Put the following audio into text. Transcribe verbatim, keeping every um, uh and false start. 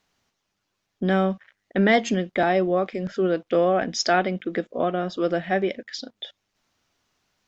No, imagine a guy walking through that door and starting to give orders with a heavy accent.